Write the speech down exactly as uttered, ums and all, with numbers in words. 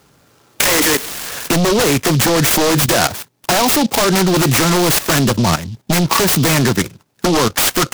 In the wake of George Floyd's death, I also partnered with a journalist friend of mine named Chris Vanderveen, who works for